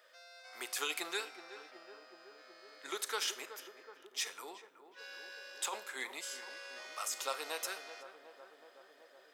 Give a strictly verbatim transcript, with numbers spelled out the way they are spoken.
Mitwirkende Ludger Schmidt, Cello, Tom König, Bassklarinette,